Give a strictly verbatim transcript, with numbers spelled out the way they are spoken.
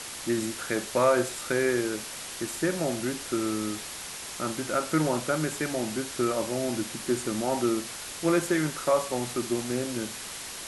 j'hésiterai pas et ce serait, euh, et c'est mon but, euh, un but un peu lointain, mais c'est mon but euh, avant de quitter ce monde, euh, pour laisser une trace dans ce domaine